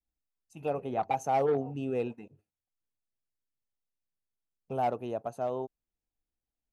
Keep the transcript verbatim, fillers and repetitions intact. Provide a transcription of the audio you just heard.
Sí, claro que ya ha pasado un nivel de, claro que ya ha pasado.